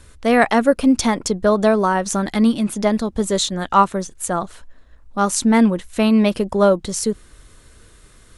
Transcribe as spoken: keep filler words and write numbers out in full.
They are ever content to build their lives on any incidental position that offers itself, whilst men would fain make a globe to suit